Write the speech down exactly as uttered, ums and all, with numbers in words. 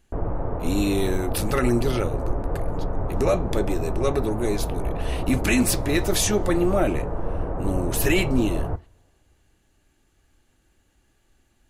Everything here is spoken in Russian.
И центральная держава такая. И была бы победа, и была бы другая история. И в принципе это все понимали. Ну, средние